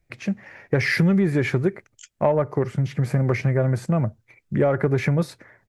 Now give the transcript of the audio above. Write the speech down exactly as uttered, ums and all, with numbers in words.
için. Ya şunu biz yaşadık. Allah korusun hiç kimsenin başına gelmesin ama bir arkadaşımız